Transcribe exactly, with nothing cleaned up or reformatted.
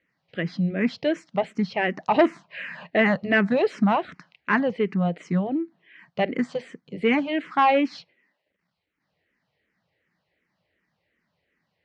ansprechen möchtest, was dich halt aus äh, nervös macht, alle Situationen, dann ist es sehr hilfreich,